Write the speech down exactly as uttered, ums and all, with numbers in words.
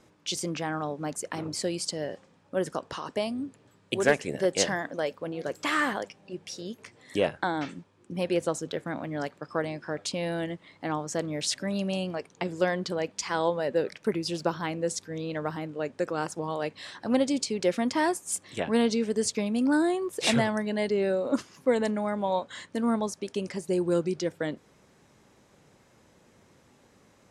just in general, Mike's, I'm so used to, what is it called, popping? Exactly that, the yeah. term, like when you like, ah, like you peak. Yeah. Um, maybe it's also different when you're like recording a cartoon and all of a sudden you're screaming. Like I've learned to like tell my, the producers behind the screen or behind like the glass wall, like I'm going to do two different tests. Yeah. We're going to do for the screaming lines sure. and then we're going to do for the normal, the normal speaking, because they will be different.